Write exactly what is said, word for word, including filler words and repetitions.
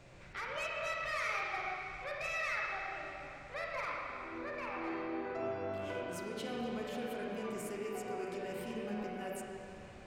Звучал небольшой фрагмент из советского кинофильма «пятнадцать